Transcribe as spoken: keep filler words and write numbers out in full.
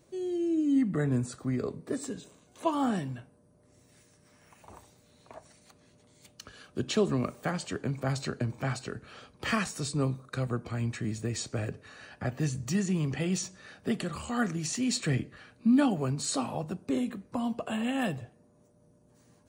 Eee, Brennan squealed. This is fun. The children went faster and faster and faster. Past the snow-covered pine trees they sped. At this dizzying pace, they could hardly see straight. No one saw the big bump ahead.